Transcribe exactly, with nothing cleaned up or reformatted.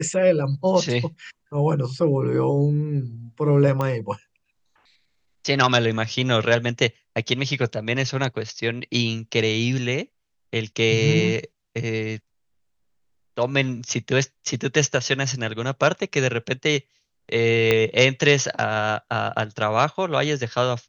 esa de la moto. Sí. No, bueno, eso se volvió un problema ahí, pues. Sí, no, me lo imagino. Realmente aquí en México también es una cuestión increíble el Ujú. que eh, tomen, si tú, es- si tú te estacionas en alguna parte, que de repente eh, entres a- a- al trabajo, lo hayas dejado